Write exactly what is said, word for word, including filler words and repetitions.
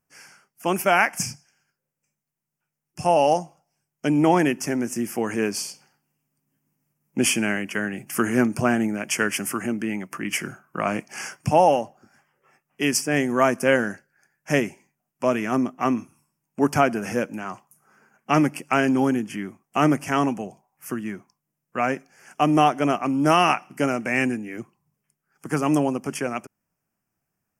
Fun fact, Paul anointed Timothy for his missionary journey, for him planning that church and for him being a preacher, right? Paul is saying right there, hey, buddy, I'm, I'm, we're tied to the hip now. I'm, a, I anointed you. I'm accountable for you, right? I'm not gonna, I'm not gonna abandon you because I'm the one that put you in that position.